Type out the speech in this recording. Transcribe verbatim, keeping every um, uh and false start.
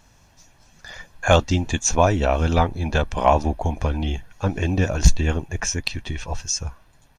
Er diente zwei Jahre lang in der Bravo-Kompanie, am Ende als deren Executive Officer.